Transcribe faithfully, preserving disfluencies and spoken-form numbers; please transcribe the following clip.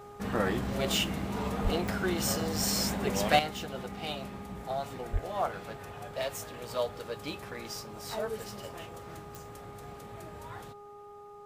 right? Which increases the expansion of the paint on the water, but that's the result of a decrease in the surface tension.